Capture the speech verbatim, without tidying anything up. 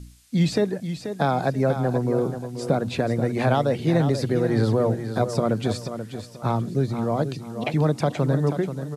You said you said uh, at the opener when we started chatting that you had other hidden disabilities as well outside of just um, losing your eye. Do you want to touch on them real quick?